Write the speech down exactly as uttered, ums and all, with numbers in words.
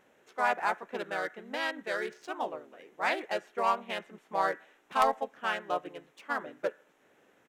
describe African-American men very similarly, right? As strong, handsome, smart, powerful, kind, loving, and determined. But